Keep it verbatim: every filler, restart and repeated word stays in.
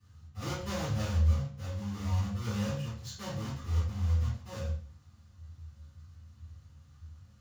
I replied, however, that we were on a very ancient discovery tour of the Northern Hemisphere.